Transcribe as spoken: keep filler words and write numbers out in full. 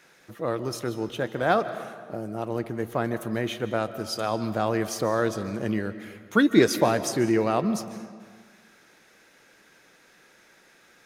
Our listeners will check it out. Uh, not only can they find information about this album, Valley of Stars, and, and your previous five studio albums,